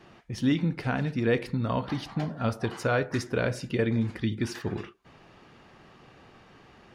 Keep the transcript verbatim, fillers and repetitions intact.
Es liegen keine direkten Nachrichten aus der Zeit des Dreißigjährigen Krieges vor.